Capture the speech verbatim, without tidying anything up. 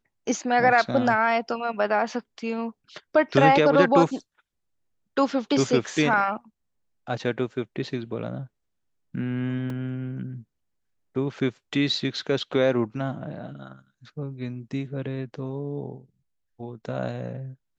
इसमें अगर अच्छा। आपको ना आए तो मैं बता सकती हूँ, पर तूने ट्राई क्या करो पूछा? टू? बहुत। To fifty six, to fifty? हाँ। अच्छा, टू फिफ्टी सिक्स बोला ना। हम्म। टू फिफ्टी सिक्स का स्क्वायर रूट ना, अ, इसको गिनती करे तो होता है।